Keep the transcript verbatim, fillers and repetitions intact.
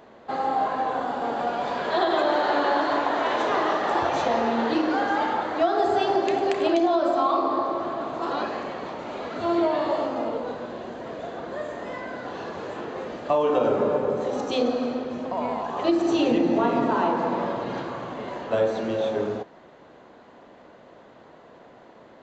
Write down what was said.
How old are you? Fifteen. Oh. Fifteen. One five. Nice to meet you.